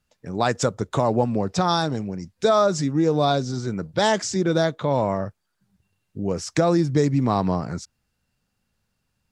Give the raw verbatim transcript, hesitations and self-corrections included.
and lights up the car one more time. And when he does, he realizes in the backseat of that car was Scully's baby mama. And